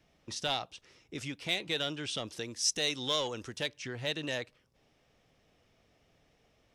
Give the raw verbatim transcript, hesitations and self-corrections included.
stops. If you can't get under something, stay low and protect your head and neck.